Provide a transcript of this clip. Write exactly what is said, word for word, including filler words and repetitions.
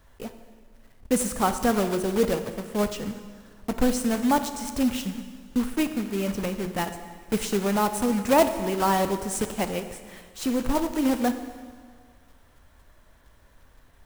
Missus Costello was a widow with a fortune, a person of much distinction, who frequently intimated that, if she were not so dreadfully liable to sick headaches, she would probably have left